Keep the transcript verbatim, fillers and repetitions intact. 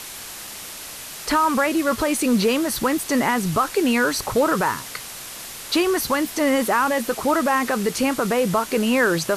Tom Brady replacing Jameis Winston as Buccaneers quarterback. Jameis Winston is out as the quarterback of the Tampa Bay Buccaneers. The